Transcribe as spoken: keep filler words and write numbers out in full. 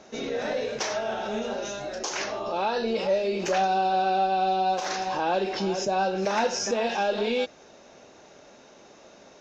علی حیدر هر کی سرمست علی